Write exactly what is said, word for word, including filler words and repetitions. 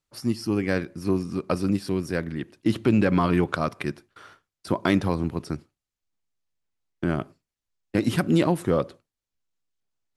Ist nicht so, geil- so, so, also nicht so sehr geliebt. Ich bin der Mario Kart Kid. Zu tausend Prozent. Ja. Ja, ich habe nie aufgehört.